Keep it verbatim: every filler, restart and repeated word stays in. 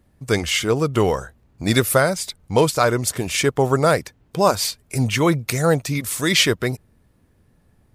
Then she'll adore. Need it fast? Most items can ship overnight. Plus, enjoy guaranteed free shipping